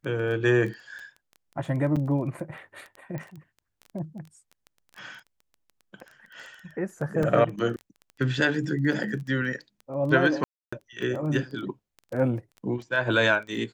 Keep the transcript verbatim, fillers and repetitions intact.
آه ليه؟ عشان جاب الجون. ايه يا السخافة دي؟ رب، مش عارف انت بتجيب الحاجات دي منين. ده والله. بسمع. ايه قول دي لي حلوة قول لي. وسهلة يعني ايه.